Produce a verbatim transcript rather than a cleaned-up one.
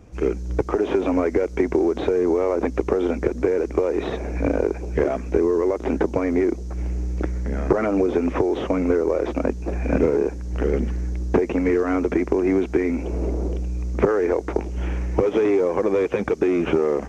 The, the criticism I got, people would say, well, I think the president got bad advice. Uh, yeah. They were reluctant to blame you. Yeah. Brennan was in full swing there last night. And, Good. Uh, Good. Taking me around to people, he was being very helpful. Was he, uh, what do they think of these uh,